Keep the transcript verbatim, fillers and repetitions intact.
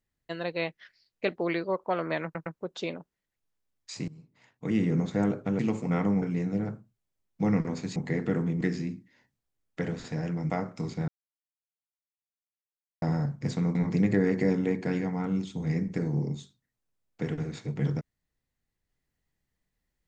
Tendré que, que el público colombiano no es cochino. Sí. Oye, yo no sé, a la, a la- si lo funaron el Liendra. Bueno, no sé si qué, pero mi que sí. Pero o sea, el mandato, o sea, eso no, no tiene que ver que a él le caiga mal su gente, o, pero eso es verdad.